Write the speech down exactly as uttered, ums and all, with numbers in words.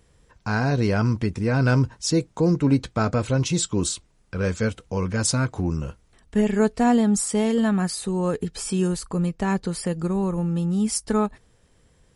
Aeriam Petrianam se contulit Papa Franciscus, refert Olga Sacun. Per rotalem sellam a suo ipsius comitatus egrorum ministro